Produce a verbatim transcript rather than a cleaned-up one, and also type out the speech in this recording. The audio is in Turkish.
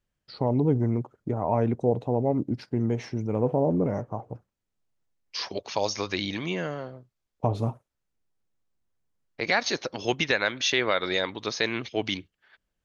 Şu anda da günlük ya aylık ortalamam üç bin beş yüz lirada falandır ya kahve. Çok fazla değil mi ya? Fazla. E gerçi ta- hobi denen bir şey vardı yani bu da senin hobin.